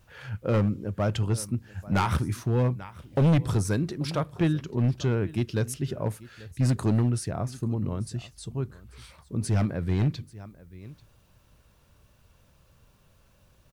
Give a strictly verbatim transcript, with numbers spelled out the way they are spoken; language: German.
ähm, bei Touristen nach wie vor omnipräsent im Stadtbild und äh, geht letztlich auf diese Gründung des Jahres fünfundneunzig zurück. Und Sie haben erwähnt,